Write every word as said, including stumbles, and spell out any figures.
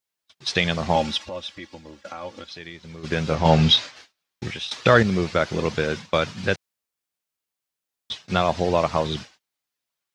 staying in their homes, plus people moved out of cities and moved into homes. We're just starting to move back a little bit, but that's not a whole lot of houses